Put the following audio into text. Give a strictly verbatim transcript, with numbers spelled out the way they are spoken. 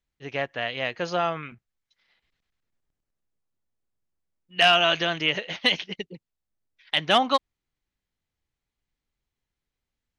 to get that. Yeah, because um, no, no, don't do it, and don't go.